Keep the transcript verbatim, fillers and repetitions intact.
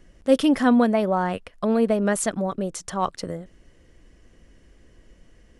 They can come when they like, only they mustn't want me to talk to them.